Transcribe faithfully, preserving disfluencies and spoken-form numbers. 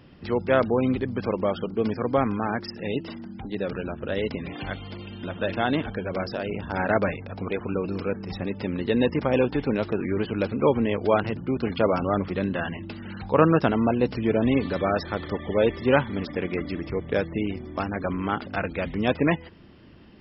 Ethiopia Boeing one thirty-seven Max eight jidabra lafraayeen lafraaykaani akka gabaasay haaraabay akumree fulloo durratti sanitti min jannati pilot tun akka yurisul lafin dhoofne waan hedduu tulchabaan waan fi danda'anen qoranno tan ammalleetti jirani gabaas hak tokko baay'ee jira ministeera geejjiba Ethiopiaatti waan hagamma arga addunyaatti me